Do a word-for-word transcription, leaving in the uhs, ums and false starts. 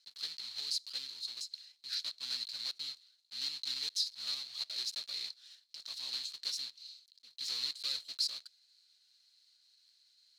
brennt, im Haus brennt oder sowas, ich schnapp mir meine Klamotten, nehme die mit, ne, hab alles dabei. Da darf man aber nicht vergessen, dieser Notfallrucksack.